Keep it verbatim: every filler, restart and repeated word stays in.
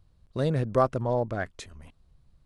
Lena had brought them all back to me.